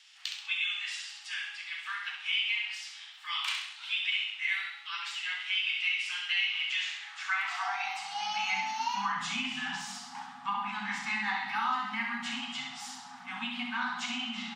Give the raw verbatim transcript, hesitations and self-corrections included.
We do this to, to convert the pagans from keeping their, obviously their pagan day Sunday and just transferring it to keeping it for Jesus. But we understand that God never changes, and we cannot change